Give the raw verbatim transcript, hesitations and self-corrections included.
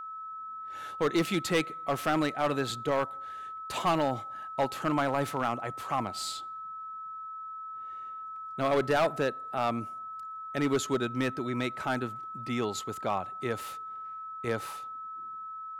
Lord, if you take our family out of this dark tunnel, I'll turn my life around, I promise. Now, I would doubt that um, any of us would admit that we make kind of deals with God. If, if,